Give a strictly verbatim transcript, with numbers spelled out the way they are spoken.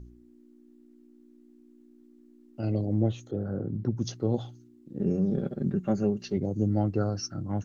Alors moi, je fais euh, beaucoup de sport et euh, de temps à autre, je regarde des mangas. Je suis un grand